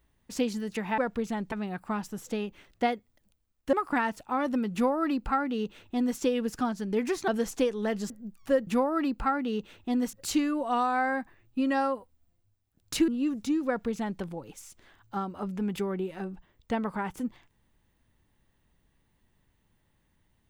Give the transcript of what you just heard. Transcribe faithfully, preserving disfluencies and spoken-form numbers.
conversations that you're having representing across the state that the Democrats are the majority party in the state of Wisconsin. They're just not of the state legislature. The majority party in this two are, you know, two, you do represent the voice um, of the majority of Democrats. And